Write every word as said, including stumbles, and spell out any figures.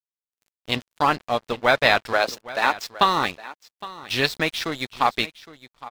in front of the web address, that's fine. Just make sure you copy